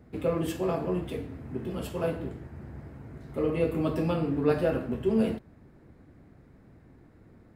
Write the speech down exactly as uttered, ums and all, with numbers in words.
Jadi kalau di sekolah kalau dicek, betul nggak sekolah itu? Kalau dia ke rumah teman belajar, betul nggak itu?